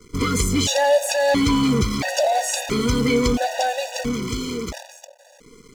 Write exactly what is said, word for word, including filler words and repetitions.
Посвящается